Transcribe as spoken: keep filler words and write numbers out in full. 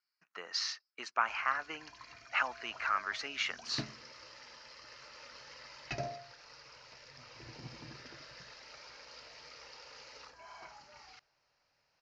This is by having healthy conversations.